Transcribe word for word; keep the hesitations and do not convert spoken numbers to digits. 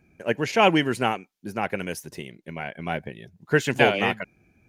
Like Rashad Weaver's not is not going to miss the team in my in my opinion. Christian Fulton no, not going